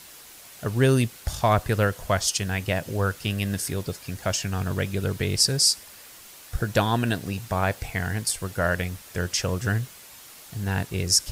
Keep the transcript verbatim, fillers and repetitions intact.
A really popular question I get working in the field of concussion on a regular basis, predominantly by parents regarding their children, and that is,